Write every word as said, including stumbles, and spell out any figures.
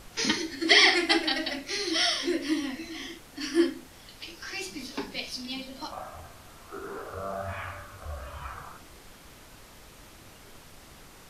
Crispy little bits from the end of the pot.